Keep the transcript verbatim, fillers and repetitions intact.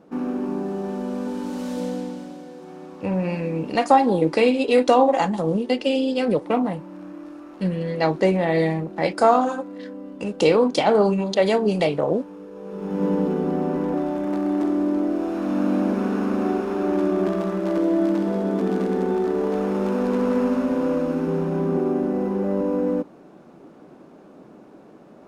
Ừm, nó có nhiều cái yếu tố nó ảnh hưởng tới cái giáo dục lắm bạn. Ừm, đầu tiên là phải có, ưm, kiểu, trả lương cho giáo viên đầy đủ.